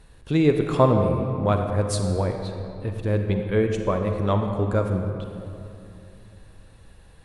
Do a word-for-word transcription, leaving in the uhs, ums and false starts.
Plea of economy might have had some weight if it had been urged by an economical government.